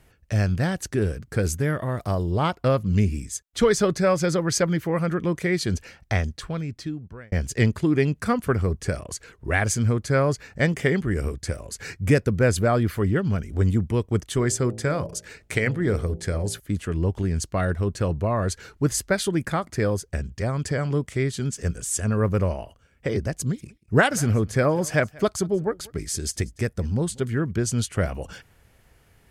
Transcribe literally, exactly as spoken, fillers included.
And that's good, because there are a lot of me's. Choice Hotels has over seventy-four hundred locations and twenty-two brands, including Comfort Hotels, Radisson Hotels, and Cambria Hotels. Get the best value for your money when you book with Choice Hotels. Cambria Hotels feature locally inspired hotel bars with specialty cocktails and downtown locations in the center of it all. Hey, that's me. Radisson Hotels have flexible workspaces to get the most of your business travel.